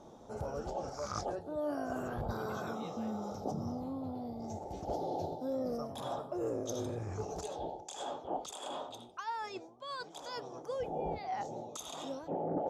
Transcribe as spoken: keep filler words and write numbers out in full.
Ай, батагує!